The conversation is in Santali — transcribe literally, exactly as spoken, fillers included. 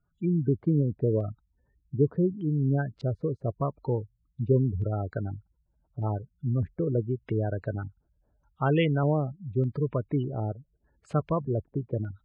ᱤᱧ ᱫᱩᱠᱷᱤᱧ ᱟᱹᱭᱠᱟᱹᱣᱟ ᱡᱚᱠᱷᱮᱡ ᱤᱧ ᱤᱧᱟᱹᱜ ᱪᱟᱥᱚᱜ ᱥᱟᱯᱟᱵ ᱠᱚ ᱡᱚᱢ ᱫᱷᱚᱨᱟ ᱟᱠᱟᱱᱟ ᱟᱨ ᱱᱚᱥᱴᱚᱜ ᱞᱟᱹᱜᱤᱫ ᱛᱮᱭᱟᱨ ᱟᱠᱟᱱᱟ ᱾ ᱟᱞᱮ ᱱᱟᱣᱟ ᱡᱚᱱᱛᱨᱚᱯᱟᱹᱛᱤ ᱟᱨ ᱥᱟᱯᱟᱵ ᱞᱟᱹᱠᱛᱤᱜ ᱠᱟᱱᱟ ᱾